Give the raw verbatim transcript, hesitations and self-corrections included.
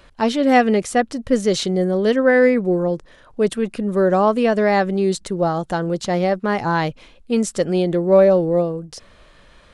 I should have an accepted position in the literary world which would convert all the other avenues to wealth on which I have my eye instantly into royal roads.